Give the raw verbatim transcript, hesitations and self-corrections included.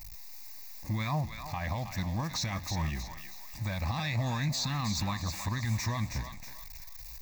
Well, I hope it works out for you. That high horn sounds like a friggin' trumpet.